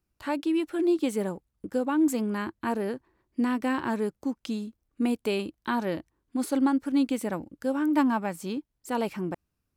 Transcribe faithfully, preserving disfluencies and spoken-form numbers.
थागिबिफोरनि गेजेराव गोबां जेंना आरो नागा आरो कुकि, मेइतेइ आरो मुसलमानफोरनि गेजेराव गोबां दाङाबाजि जालायखांबाय।